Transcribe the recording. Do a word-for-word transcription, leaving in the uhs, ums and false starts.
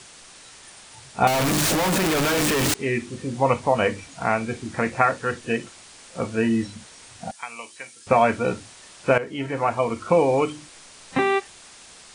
Um, one thing you'll notice is this is monophonic, and this is kind of characteristic of these uh, analog synthesizers. So even if I hold a chord,